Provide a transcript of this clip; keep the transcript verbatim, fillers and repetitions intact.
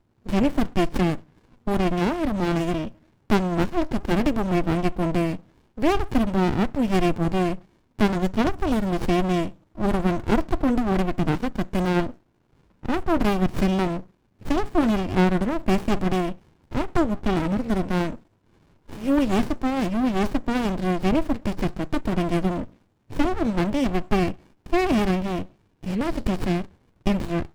விலைப்பட்டிக்கு ஒரு ஞாயிறு மாலையில் தன் மகளுக்கு கரடி பொம்மை வாங்கிக் கொண்டு வீடு திரும்ப ஆட்டோ ஏறிய போது தனது களத்தில் இருந்த சேனை ஒருவன் அறுத்துக் கொண்டு ஓடிவிட்டதாக கத்தினாள். ஆட்டோ டிரைவர் செல்லும் செல்போனில் யாருடனோ பேசியபடி ஆட்டோவுக்குள் அமர்ந்திருந்தான். ஐயோ ஏசப்பா, ஐயோ ஏசப்பா என்று ஜெனிஃபர் டீச்சர் கத்தத் தொடங்கியதும் செல்வன் வண்டியை விட்டு கீழே இறங்கி என்னாது டீச்சர் என்று